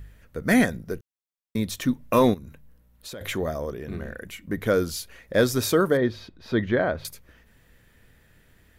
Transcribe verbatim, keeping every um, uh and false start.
But man, the needs to own sexuality in mm. marriage, because as the surveys suggest,